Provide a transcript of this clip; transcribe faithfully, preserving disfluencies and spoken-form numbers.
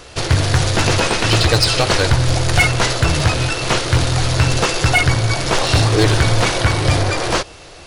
Die ganze Stadt weg. Oh, öde.